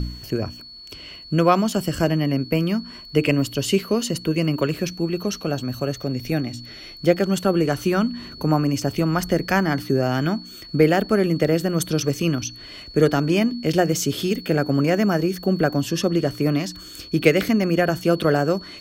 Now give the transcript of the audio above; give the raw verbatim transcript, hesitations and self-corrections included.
ciudad. No vamos a cejar en el empeño de que nuestros hijos estudien en colegios públicos con las mejores condiciones, ya que es nuestra obligación, como administración más cercana al ciudadano, velar por el interés de nuestros vecinos, pero también es la de exigir que la Comunidad de Madrid cumpla con sus obligaciones y que dejen de mirar hacia otro lado